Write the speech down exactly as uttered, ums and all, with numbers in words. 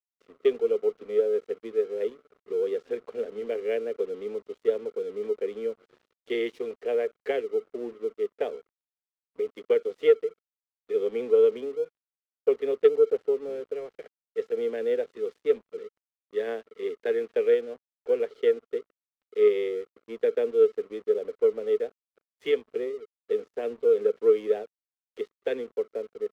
Si tengo la oportunidad de servir desde ahí, lo voy a hacer con la misma gana, con el mismo entusiasmo, con el mismo cariño que he hecho en cada cargo público que he estado. veinticuatro siete, de domingo a domingo, porque no tengo otra forma de trabajar. Esa es mi manera, ha sido siempre, ya eh, estar en terreno, con la gente, eh, y tratando de servir de la mejor manera, siempre pensando en la prioridad, que es tan importante en este